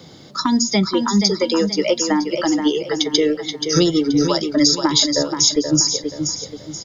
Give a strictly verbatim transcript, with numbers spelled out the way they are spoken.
constantly until the day of your exam, you're going to be able to do really, really well. You're going to smash the speaking skills.